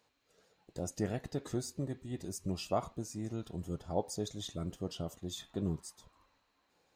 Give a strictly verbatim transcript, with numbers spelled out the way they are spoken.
Das direkte Küstengebiet ist nur schwach besiedelt und wird hauptsächlich landwirtschaftlich genutzt.